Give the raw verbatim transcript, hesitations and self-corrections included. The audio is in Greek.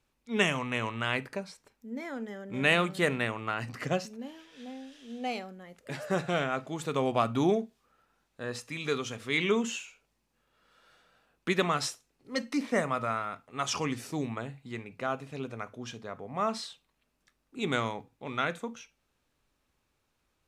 Νέο νέο Nightcast. Νέο νέο νέο. Νέο και νέο Nightcast. Νέο νέο, νέο Nightcast. Ακούστε το από παντού. Ε, στείλτε το σε φίλους. Πείτε μας με τι θέματα να ασχοληθούμε γενικά, τι θέλετε να ακούσετε από μας. Είμαι ο, ο Nightfox.